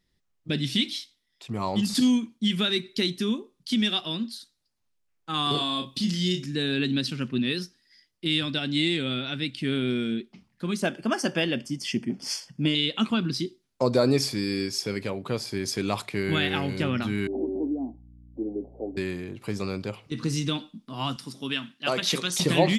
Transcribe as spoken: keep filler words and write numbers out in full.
magnifique. Chimera Ant. Into, il va avec Kaito. Chimera Ant, un oh. pilier de l'animation japonaise. Et en dernier, euh, avec... Euh, comment, il s'appelle, comment elle s'appelle, la petite? Je sais plus. Mais incroyable aussi. En dernier, c'est, c'est avec Haruka, c'est, c'est l'arc euh, ouais, Haruka, voilà. de... Des présidents d'Hunter. Des présidents. Oh, trop trop bien. Et après, ah, je sais pas si t'as lu,